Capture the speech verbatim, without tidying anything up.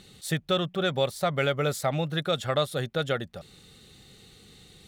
ଶୀତଋତୁରେ ବର୍ଷା ବେଳେବେଳେ ସାମୁଦ୍ରିକ ଝଡ଼ ସହିତ ଜଡ଼ିତ ।